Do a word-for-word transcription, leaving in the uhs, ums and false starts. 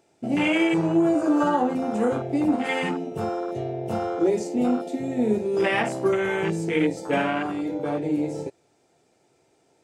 Hand was long, drooping hand, listening to the last verse. He's dying, but he said